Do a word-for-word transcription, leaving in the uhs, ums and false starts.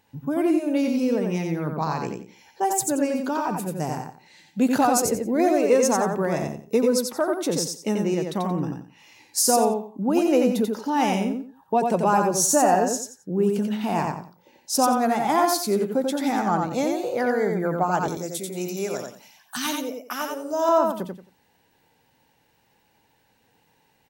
Where do you need healing in your body? Let's believe God for that, because it really is our bread. It was purchased in the atonement. So we need to claim what the Bible says we can have. So I'm going to ask you to put your hand on any area of your body that you need healing. I, I love to